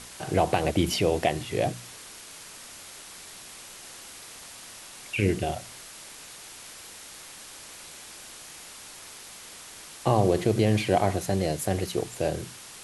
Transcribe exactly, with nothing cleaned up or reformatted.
绕半个地球，感觉是的。哦，我这边是二十三点三十九分。